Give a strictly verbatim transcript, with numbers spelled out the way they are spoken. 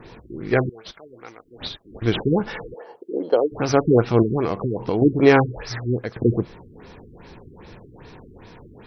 ja mieszkam na naszej wyszło. I tak, zatem telefonowano około południa z ekspertów